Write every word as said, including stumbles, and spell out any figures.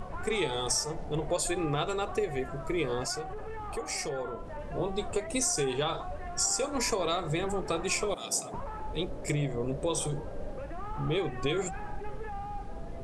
criança, eu não posso ver nada na T V com criança que eu choro, onde quer que seja. Se eu não chorar, vem a vontade de chorar, sabe? É incrível, não posso... Meu Deus...